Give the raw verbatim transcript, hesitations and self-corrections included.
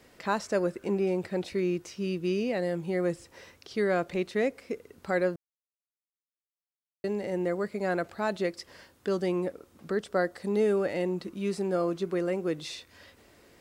Costa with Indian Country T V, and I'm here with Kira Patrick, part of and they're working on a project building birch bark canoe and using the Ojibwe language.